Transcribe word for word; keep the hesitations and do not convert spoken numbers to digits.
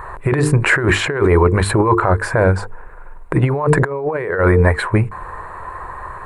It isn't true, surely, what Mister Wilcox says, that you want to go away early next week?